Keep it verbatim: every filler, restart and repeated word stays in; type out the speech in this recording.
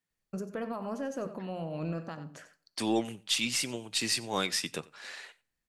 súper famosas o como no tanto? Tuvo muchísimo, muchísimo éxito.